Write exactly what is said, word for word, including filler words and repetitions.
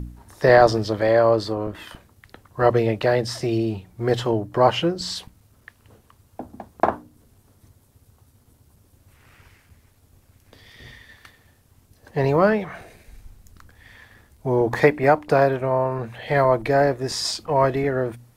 thousands of hours of rubbing against the metal brushes. Anyway, we'll keep you updated on how I gave this idea of